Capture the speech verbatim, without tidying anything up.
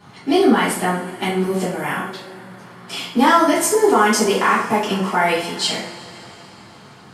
Minimize them and move them around. Now let's move on to the ACPAC inquiry feature.